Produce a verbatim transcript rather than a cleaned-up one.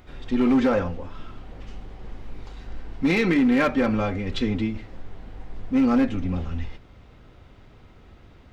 ဒီလိုလုပ်ကြရအောင်ကွာမင်းအမေနဲ့ကပြန်မလာခင်အချိန်ထိမင်းငါနဲ့တူဒီမှာလာနေ